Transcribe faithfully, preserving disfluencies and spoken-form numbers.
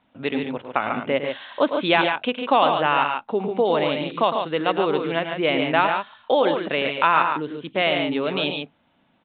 vero importante, ossia che cosa compone il costo del lavoro di un'azienda oltre allo stipendio netto